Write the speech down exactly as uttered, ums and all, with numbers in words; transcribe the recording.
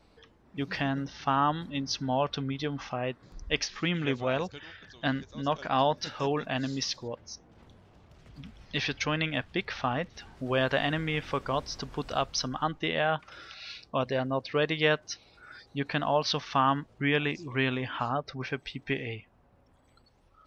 you can farm in small to medium fight extremely well and knock out whole enemy squads. If you're joining a big fight where the enemy forgot to put up some anti-air or they are not ready yet, you can also farm really really hard with a P P A.